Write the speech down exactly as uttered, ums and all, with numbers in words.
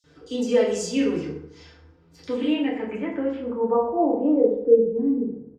идеализирую, в то время как где-то очень глубоко уверен, что идеально.